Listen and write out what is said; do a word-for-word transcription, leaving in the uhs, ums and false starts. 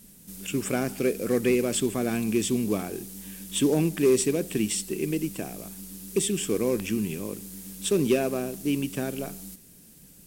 Suo fratre rodeva su falange ungual, su oncle esseva triste e meditava, e su soror junior sognava di imitarla.